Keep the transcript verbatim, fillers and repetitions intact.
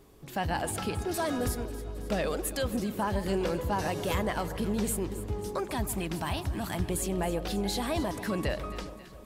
Fahrer Asketen sein müssen. Bei uns dürfen die Fahrerinnen und Fahrer gerne auch genießen. Und ganz nebenbei noch ein bisschen mallorquinische Heimatkunde.